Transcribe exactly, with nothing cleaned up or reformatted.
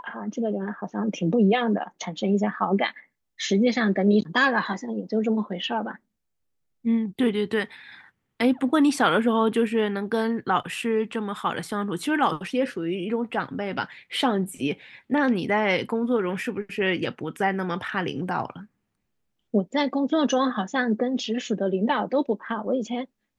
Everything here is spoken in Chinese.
啊，这个人好像挺不一样的，产生一些好感。实际上等你长大了，好像也就这么回事儿吧。嗯，对对对。哎，不过你小的时候就是能跟老师这么好的相处，其实老师也属于一种长辈吧，上级。那你在工作中是不是也不再那么怕领导了？我在工作中好像跟直属的领导都不怕。我以前